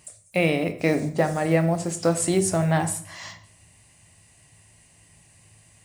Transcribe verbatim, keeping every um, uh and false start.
eh, que llamaríamos esto así, zonas